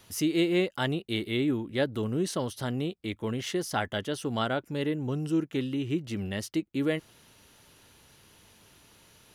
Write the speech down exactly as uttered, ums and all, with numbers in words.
सी.ए.ए. आनी ए.ए.यू. ह्या दोनूय संस्थांनी एकुणीसशें साठाच्या सुमाराक मेरेन मंजूर केल्ली ही जिमनॅस्टीक इव्हेंट